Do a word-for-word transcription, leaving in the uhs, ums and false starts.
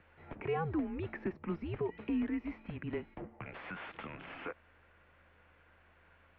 creando un mix esplosivo e irresistibile. System set.